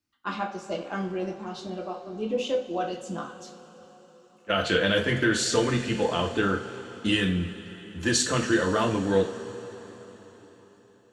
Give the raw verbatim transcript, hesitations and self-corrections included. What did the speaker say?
I have to say, I'm really passionate about the leadership, what it's not. Gotcha. And I think there's so many people out there in this country, around the world,